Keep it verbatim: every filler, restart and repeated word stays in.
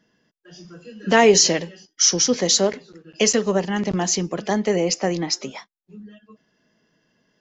Dyeser, su sucesor, es el gobernante más importante de esta dinastía.